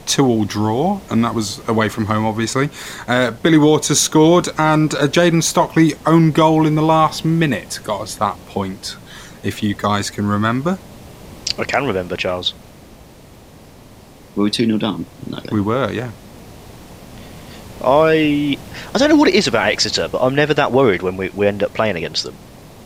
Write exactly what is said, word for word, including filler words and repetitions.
two-all draw, and that was away from home, obviously. Uh, Billy Waters scored, and a Jayden Stockley own goal in the last minute got us that point, if you guys can remember. I can remember, Charles. Were we two nil down? No. We were, yeah. I I don't know what it is about Exeter, but I'm never that worried when we, we end up playing against them.